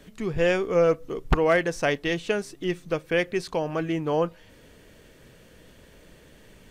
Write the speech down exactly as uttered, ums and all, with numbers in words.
To have uh, provide a citations if the fact is commonly known.